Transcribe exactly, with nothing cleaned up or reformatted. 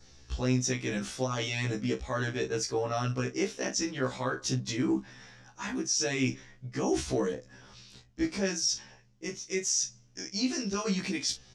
plane ticket and fly in and be a part of it that's going on. But if that's in your heart to do, I would say go for it, because it's it's even though you can experience